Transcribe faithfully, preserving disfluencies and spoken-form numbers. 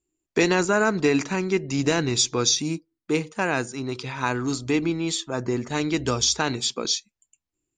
به نظرم دلتنگ دیدنش باشی بهتر از اینه که هر روز ببینیش و دلتنگ داشتنش باشی.